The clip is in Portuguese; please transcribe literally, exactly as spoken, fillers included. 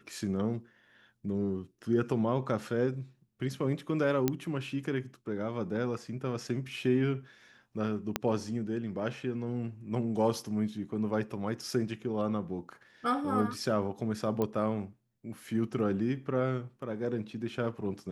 porque senão no, tu ia tomar o café, principalmente quando era a última xícara que tu pegava dela, assim, tava sempre cheio da- do pozinho dele embaixo e eu não, não gosto muito de quando vai tomar e tu sente aquilo lá na boca. Então eu Aham. disse, ah, vou começar a botar um, um filtro ali pra, pra garantir deixar pronto, né?